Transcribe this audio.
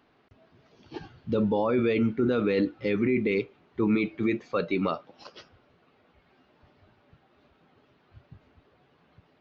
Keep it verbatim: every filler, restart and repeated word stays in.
The boy went to the well every day to meet with Fatima.